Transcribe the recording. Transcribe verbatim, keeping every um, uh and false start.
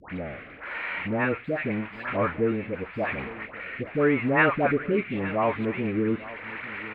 No. Nanoseconds are billions of a second. The phrase nanofabrication involves making really